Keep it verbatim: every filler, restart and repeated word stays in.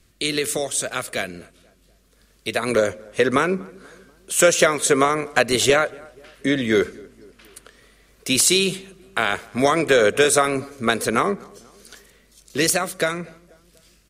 et les forces afghanes. Et dans le Helmand, ce changement a déjà eu lieu. D'ici à moins de deux ans maintenant, les Afghans